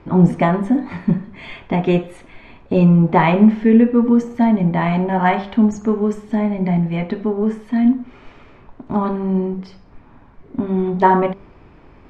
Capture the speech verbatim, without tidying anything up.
ums Ganze. Da geht es in dein Füllebewusstsein, in dein Reichtumsbewusstsein, in dein Wertebewusstsein. Und mh, damit